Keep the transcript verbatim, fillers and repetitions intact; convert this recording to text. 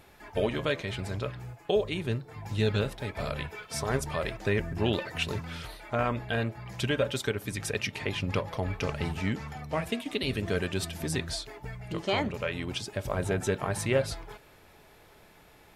or your vacation centre, or even your birthday party, science party. They rule, actually. Um, and to do that, just go to physics education dot com dot a u, or I think you can even go to just physics dot com dot a u, which is F I Z Z I C S.